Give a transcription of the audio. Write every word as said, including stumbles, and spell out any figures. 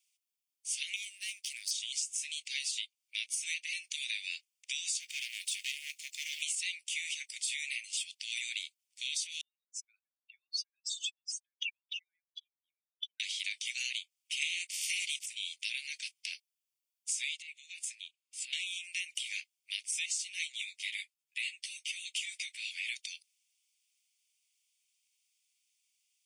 三輪電機の進出に対し、松江電灯では、同社からの受電を試みせんきゅうひゃくじゅうねん初頭より、交渉両社が主張する供給預金には開きがあり、契約成立に至らなかった。ついでごがつに、三輪電機が松江市内における電灯供給許可を得ると、